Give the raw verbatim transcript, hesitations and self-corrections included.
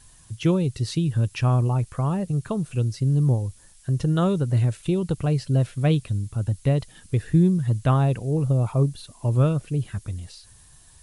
A joy to see her childlike pride and confidence in them all, and to know that they have filled the place left vacant by the dead with whom had died all her hopes of earthly happiness.